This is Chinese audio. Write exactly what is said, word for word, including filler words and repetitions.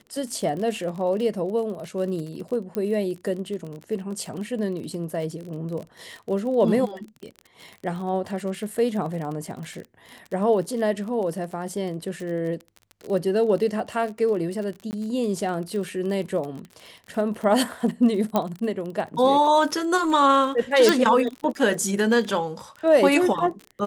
之前的时候猎头问我说你会不会愿意跟这种非常强势的女性在一起工作，我说我没有问题、嗯、然后他说是非常非常的强势，然后我进来之后我才发现，就是我觉得我对他他给我留下的第一印象就是那种穿 Prada 的女王的那种感觉。哦，真的吗？就是遥遥不可及的那种辉煌。